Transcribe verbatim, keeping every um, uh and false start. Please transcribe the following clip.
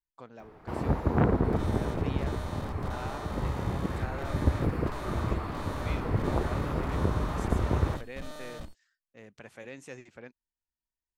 con la vocación pedagogía a cada uno tiene necesidades diferentes, eh, preferencias diferentes.